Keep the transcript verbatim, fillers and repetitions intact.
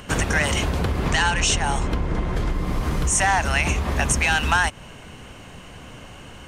With the grid, the outer shell. Sadly, that's beyond my